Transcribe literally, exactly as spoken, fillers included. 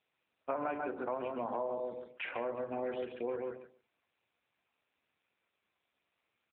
Unlike the Taj Mahal, Charminar story,